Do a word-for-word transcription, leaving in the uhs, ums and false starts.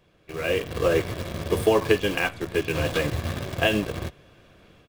right? Like before pigeon, after pigeon, I think. And